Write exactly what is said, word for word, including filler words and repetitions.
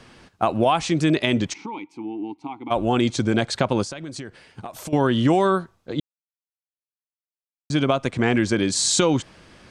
uh, Washington and Detroit. So we'll, we'll talk about one each of the next couple of segments here. Uh, for your, uh, is it about the Commanders that is so